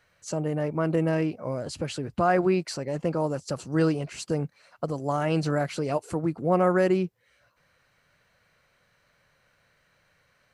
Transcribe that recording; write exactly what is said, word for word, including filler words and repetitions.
Sunday night, Monday night, or especially with bye weeks. Like, I think all that stuff's really interesting. Uh, the lines are actually out for week one already.